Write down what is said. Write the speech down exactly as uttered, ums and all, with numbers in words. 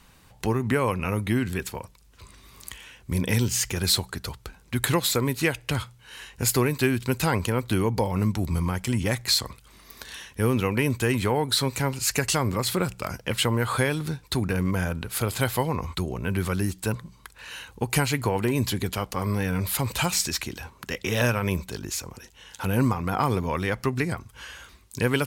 och björnar och gud vet vad. Min älskade Sockertopp, du krossar mitt hjärta. Jag står inte ut med tanken att du och barnen bor med Michael Jackson. Jag undrar om det inte är jag som kan, ska klandras för detta, eftersom jag själv tog dig med för att träffa honom då när du var liten. Och kanske gav det intrycket att han är en fantastisk kille. Det är han inte, Lisa-Marie. Han är en man med allvarliga problem. Jag vill